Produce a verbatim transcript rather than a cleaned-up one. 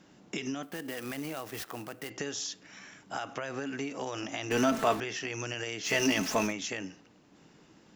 It noted that many of its competitors are privately owned and do not publish remuneration information.